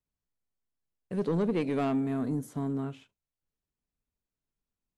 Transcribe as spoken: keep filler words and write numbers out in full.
Evet, ona bile güvenmiyor insanlar.